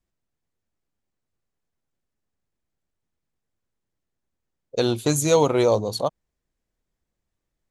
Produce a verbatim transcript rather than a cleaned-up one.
الفيزياء والرياضة صح؟